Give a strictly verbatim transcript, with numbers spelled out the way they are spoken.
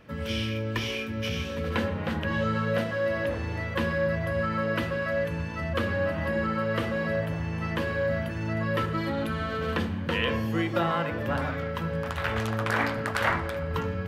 Everybody clap.